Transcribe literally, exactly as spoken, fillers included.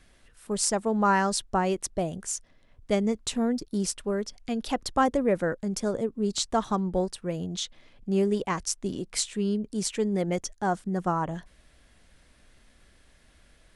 for several miles by its banks. Then it turned eastward and kept by the river until it reached the Humboldt Range, nearly at the extreme eastern limit of Nevada.